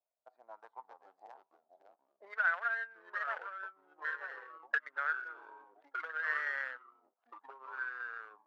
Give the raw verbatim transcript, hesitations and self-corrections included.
Nacional de Competencia. Y ahora en, en, en, terminó el, lo de